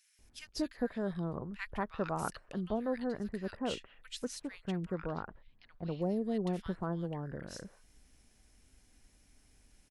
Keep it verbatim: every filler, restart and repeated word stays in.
Chip took her home, packed her box, and bundled her into the coach, which the stranger brought, and away they went to find the wanderers.